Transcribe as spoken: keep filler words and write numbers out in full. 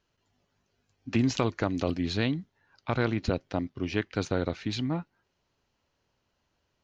Dins del camp del disseny, ha realitzat tant projectes de grafisme,